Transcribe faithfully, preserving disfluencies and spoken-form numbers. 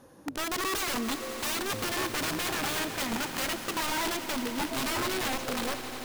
பதினோரு வண்டி பார்வைத்திறன் குறைபாடு உடையோருக்கான அரசு நலவாரிய பள்ளியில் இடைவெளி ஆசிரியர்